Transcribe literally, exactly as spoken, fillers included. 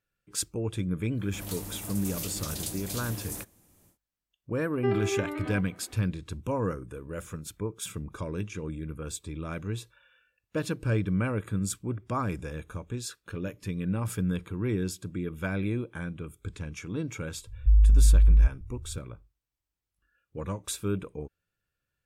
exporting of English books from the other side of the Atlantic. Where English academics tended to borrow their reference books from college or university libraries, better-paid Americans would buy their copies, collecting enough in their careers to be of value and of potential interest to the second-hand bookseller. What Oxford or